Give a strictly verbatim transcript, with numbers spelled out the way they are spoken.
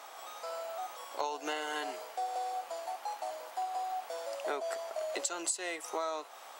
Old man. Okay, it's unsafe. Well,